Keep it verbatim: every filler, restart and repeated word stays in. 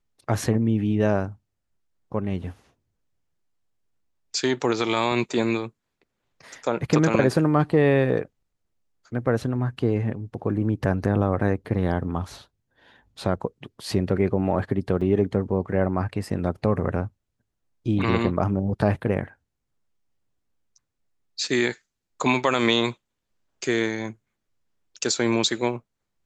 hacer mi vida con ella. Sí, por ese lado entiendo total- Es que me parece totalmente. nomás que, me parece nomás que es un poco limitante a la hora de crear más. O sea, co- siento que como escritor y director puedo crear más que siendo actor, ¿verdad? Y lo que Mm, más me gusta es crear. sí, es como para mí que, que soy músico.